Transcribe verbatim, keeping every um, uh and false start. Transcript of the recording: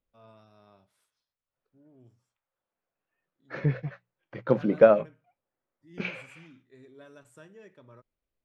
Ah, uf. Y Es ah, complicado. bueno, sí, sí, sí. eh, la lasaña de camarón